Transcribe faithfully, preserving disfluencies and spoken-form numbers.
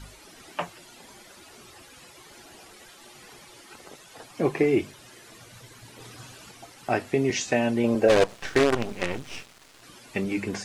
Okay, I finished sanding the trailing edge, and you can